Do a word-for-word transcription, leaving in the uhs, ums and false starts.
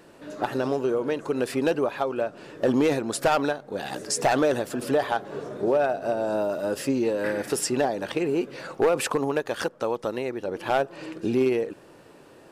احنا منذ يومين كنا في ندوة حول المياه المستعملة واستعمالها في الفلاحة وفي في الصناعة إلى آخره، وباش تكون هناك خطة وطنية بطبيعة الحال